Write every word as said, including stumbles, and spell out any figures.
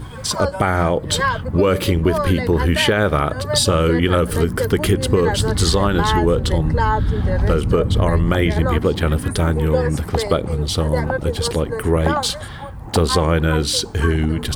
about working with people who share that. So, you know, for the, the kids' books, the designers who worked on those books are amazing people like Jennifer Daniel and Nicholas Beckman and so on. They're just like great designers who just